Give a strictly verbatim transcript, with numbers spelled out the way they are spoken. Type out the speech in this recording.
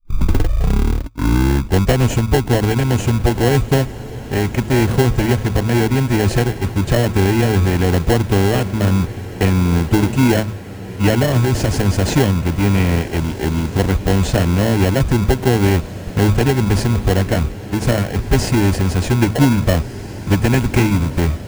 Eh, contanos un poco, ordenemos un poco esto. Eh, ¿Qué te dejó este viaje por Medio Oriente? Y ayer escuchaba, te veía desde el aeropuerto de Batman en Turquía, y hablabas de esa sensación que tiene el, el corresponsal, ¿no? Y hablaste un poco de, me gustaría que empecemos por acá, esa especie de sensación de culpa, de tener que irte.